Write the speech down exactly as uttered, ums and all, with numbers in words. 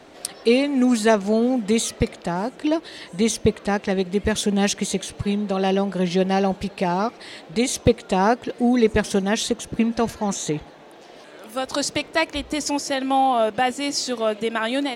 Et nous avons des spectacles, des spectacles avec des personnages qui s'expriment dans la langue régionale en picard, des spectacles où les personnages s'expriment en français. Votre spectacle est essentiellement basé sur des marionnettes.